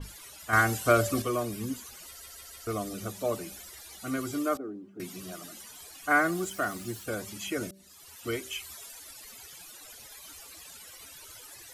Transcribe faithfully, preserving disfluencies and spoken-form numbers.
and personal belongings along with her body. And there was another intriguing element. Anne was found with thirty shillings, which,